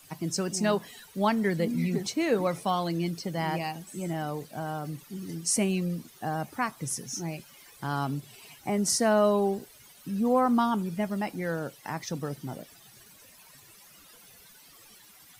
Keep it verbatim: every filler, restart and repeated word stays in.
And so it's yeah. no wonder that you too are falling into that, yes. you know, um, mm-hmm. same uh, practices. Right. Um, and so your mom, you've never met your actual birth mother.